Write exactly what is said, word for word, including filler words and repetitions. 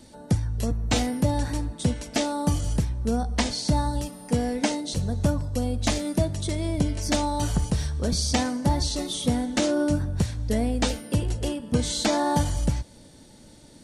我变得很主动，若爱上一个人，什么都会值得去做。我想大声宣布，对你依依不舍。